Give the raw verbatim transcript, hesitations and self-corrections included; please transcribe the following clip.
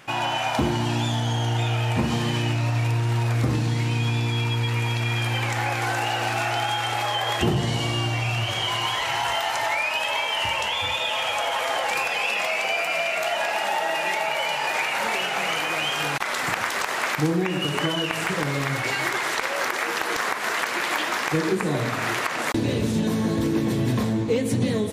Moment, das war jetzt, äh, das ist er.